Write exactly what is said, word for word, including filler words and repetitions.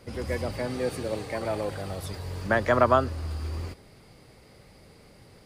If you get a family, you see the camera low, can also. Bank camera band.